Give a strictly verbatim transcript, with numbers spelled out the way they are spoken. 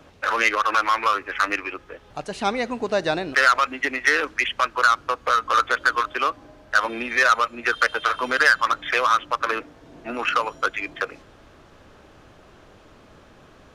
এবং এই ঘটনায় মামলা হয়েছে স্বামীর বিরুদ্ধে। আচ্ছা, স্বামী এখন কোথায় জানেন? আবার নিজে নিজে বিষ পান করে আত্মহত্যা করার চেষ্টা করছিল এবং নিজে আবার নিজের পেটে চাকু মেরে এখন সেও হাসপাতালে মুমূর্ষু অবস্থায় চিকিৎসাধীন।